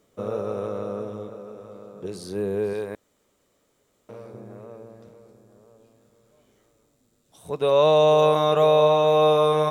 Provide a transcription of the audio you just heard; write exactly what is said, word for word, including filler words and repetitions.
خدا را